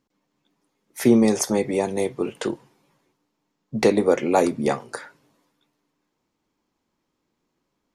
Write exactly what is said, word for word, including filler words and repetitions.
Females may be unable to deliver live young.